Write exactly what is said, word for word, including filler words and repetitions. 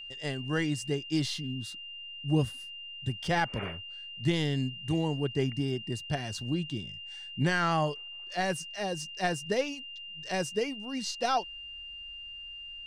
and raise their issues with the Capitol than doing what they did this past weekend. Now, as as as they as they reached out